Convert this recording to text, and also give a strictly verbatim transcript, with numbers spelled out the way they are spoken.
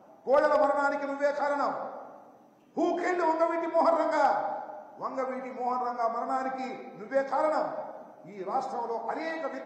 కోడల మరణానికి నువ్వే కారణం. Who killed Vangaveeti Mohan Ranga? వంగవీటి మోహన్ రంగా మరణానికి నువ్వే కారణం. ఈ రాష్ట్రంలో అనేక